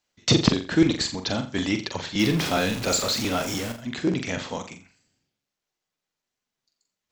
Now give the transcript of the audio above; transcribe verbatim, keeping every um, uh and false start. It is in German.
Der Titel Königsmutter belegt auf jeden Fall, dass aus ihrer Ehe ein König hervorging.